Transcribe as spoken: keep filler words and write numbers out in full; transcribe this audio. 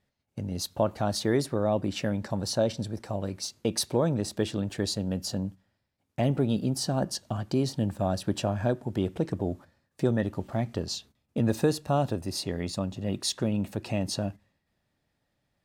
In this podcast series, where I'll be sharing conversations with colleagues exploring their special interests in medicine and bringing insights, ideas and advice which I hope will be applicable for your medical practice. In the first part of this series on genetic screening for cancer,